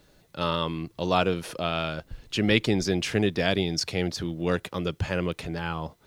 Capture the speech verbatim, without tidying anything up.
Um, a lot of uh, Jamaicans and Trinidadians came to work on the Panama Canal